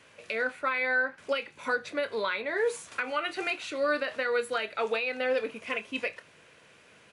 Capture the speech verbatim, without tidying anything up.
air fryer like parchment liners. I wanted to make sure that there was like a way in there that we could kind of keep it